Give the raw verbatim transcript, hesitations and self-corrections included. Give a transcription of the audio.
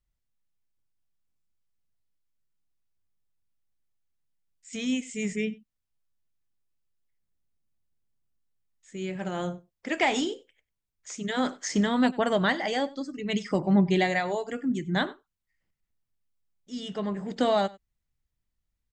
Sí, sí, sí, sí, es verdad. Creo que ahí, si no, si no me acuerdo mal, ahí adoptó su primer hijo, como que la grabó, creo que en Vietnam, y como que justo